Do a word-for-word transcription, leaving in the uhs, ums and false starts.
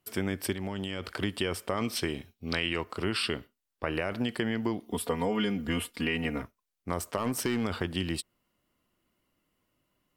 торжественной церемонии открытия станции на ее крыше полярниками был установлен бюст Ленина. На станции находились